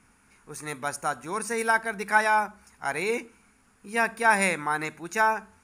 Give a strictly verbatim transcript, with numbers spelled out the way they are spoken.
उसने बस्ता जोर से हिलाकर दिखाया। अरे यह क्या है? माँ ने पूछा।